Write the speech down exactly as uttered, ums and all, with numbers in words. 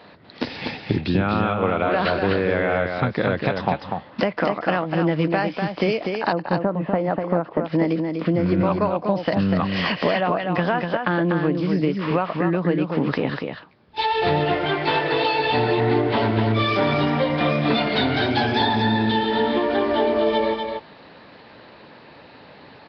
Eh bien, oh là là, j'avais quatre ans. D'accord. Alors, vous n'avez pas assisté au concert du Fine Art Quartet. Vous n'alliez pas encore au concert. Non. Bon, alors, grâce à un nouveau disque, vous allez pouvoir le redécouvrir.